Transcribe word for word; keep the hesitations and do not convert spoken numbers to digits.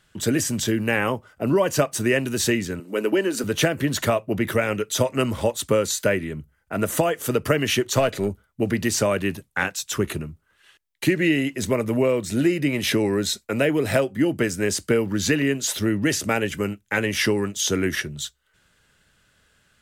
to listen to now and right up to the end of the season, when the winners of the Champions Cup will be crowned at Tottenham Hotspur Stadium and the fight for the Premiership title will be decided at Twickenham. Q B E is one of the world's leading insurers, and they will help your business build resilience through risk management and insurance solutions.